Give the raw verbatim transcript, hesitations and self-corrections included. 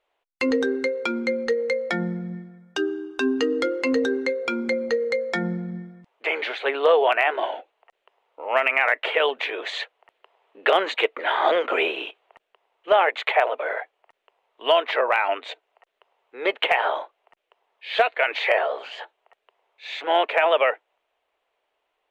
Dangerously low on ammo. Running out of kill juice. Gun's getting hungry. Large caliber. Launcher rounds. Mid-cal. Shotgun shells. Small caliber.